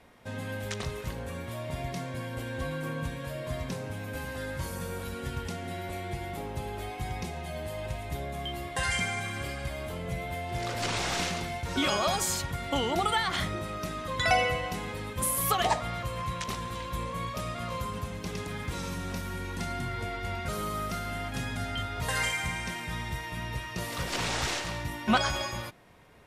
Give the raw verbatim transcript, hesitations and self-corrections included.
よーし、大物だ。それ。ま